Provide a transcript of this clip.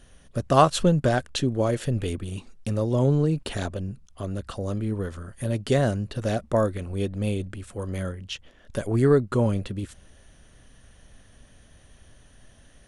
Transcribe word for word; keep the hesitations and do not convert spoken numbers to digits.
But thoughts went back to wife and baby in the lonely cabin on the Columbia River, and again to that bargain we had made before marriage, that we were going to be